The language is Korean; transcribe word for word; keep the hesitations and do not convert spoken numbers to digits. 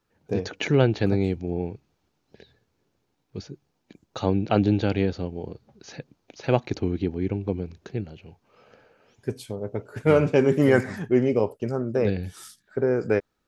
네. 특출난 재능이 뭐 무슨 가운 앉은 자리에서 뭐 세, 세 바퀴 돌기 뭐 이런 거면 큰일 나죠. 그쵸. 약간 그런 네. 재능이면 그래서 의미가 없긴 한데, 네. 그래, 네.